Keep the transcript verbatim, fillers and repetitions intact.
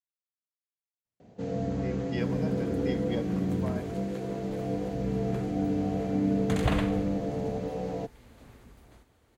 Tìm kiếm một cách tìm kiếm ngoài.